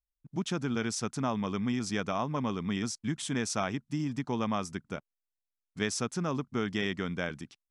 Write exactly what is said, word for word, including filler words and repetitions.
Bu çadırları satın almalı mıyız ya da almamalı mıyız, lüksüne sahip değildik olamazdık da. Ve satın alıp bölgeye gönderdik.